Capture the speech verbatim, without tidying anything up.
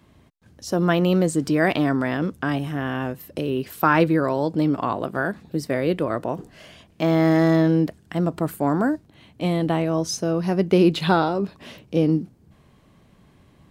So my name is Adira Amram. I have a five-year-old named Oliver, who's very adorable. And I'm a performer, and I also have a day job in